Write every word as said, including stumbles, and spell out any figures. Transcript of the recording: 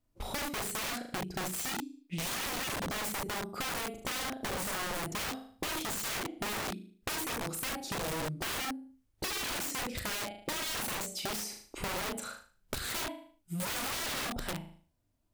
professeur est aussi juré dans cet un correcteur examinateur officiel, oui, et c'est pour ça qu'il nous donne tous les secrets et les astuces pour être prêt, vraiment prêt.